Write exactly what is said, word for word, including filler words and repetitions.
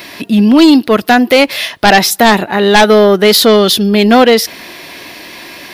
y muy importante para estar al lado de esos menores.